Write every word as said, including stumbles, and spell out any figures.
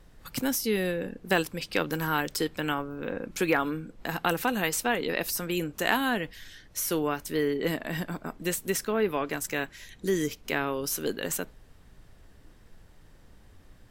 saknas ju väldigt mycket av den här typen av program, i alla fall här i Sverige, eftersom vi inte är så att vi, det, det ska ju vara ganska lika och så vidare. Så att